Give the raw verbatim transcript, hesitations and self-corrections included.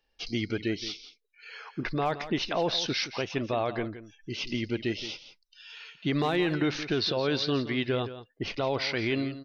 ich liebe dich, und mag nicht auszusprechen wagen, ich liebe dich. Die Maienlüfte säuseln wieder, ich lausche hin,